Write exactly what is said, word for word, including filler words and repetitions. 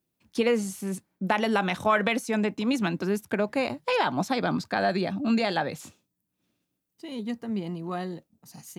quieres darles la mejor versión de ti misma. Entonces creo que ahí vamos, ahí vamos, cada día, un día a la vez. Sí, yo también igual, o sea,